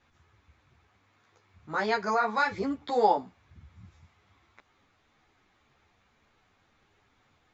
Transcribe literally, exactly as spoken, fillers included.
Моя голова винтом.